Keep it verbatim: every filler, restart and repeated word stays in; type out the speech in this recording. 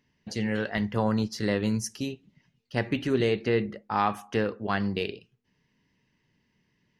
General Antony Chlevensky capitulated after one day.